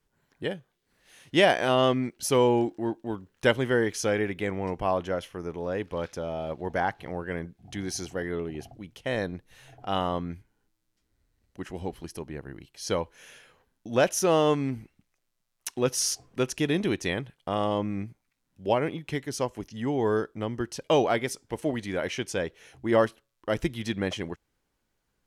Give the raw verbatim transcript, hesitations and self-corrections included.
Yeah. Yeah, um, so we're we're definitely very excited. Again, want to apologize for the delay, but uh, we're back, and we're going to do this as regularly as we can, um, which will hopefully still be every week. So let's um let's let's get into it, Dan. Um, why don't you kick us off with your number ten? Oh, I guess before we do that, I should say we are. I think you did mention it. We're